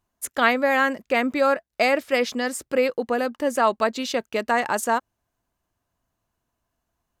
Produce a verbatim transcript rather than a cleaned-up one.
च कांय वेळान कैम्प्योर एयर फ्रेशनर स्प्रे उपलब्ध जावपाची शक्यताय आसा ?